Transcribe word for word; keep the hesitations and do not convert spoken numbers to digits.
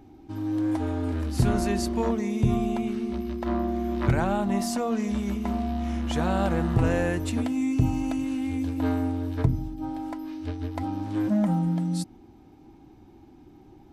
Slzy spolí, rány solí, žárem léčí.